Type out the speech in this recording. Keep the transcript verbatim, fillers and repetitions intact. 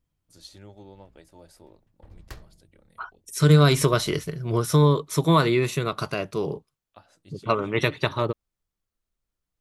死ぬほどなんか忙しそうなのを見てましたけどね。それは忙しいですね。もうその、そこまで優秀な方やと、多分めちゃくちゃハード